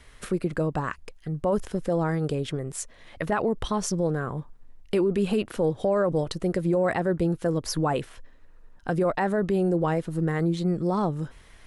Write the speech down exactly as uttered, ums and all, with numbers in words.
If we could go back and both fulfill our engagements, if that were possible now, it would be hateful, horrible to think of your ever being Philip's wife, of your ever being the wife of a man you didn't love.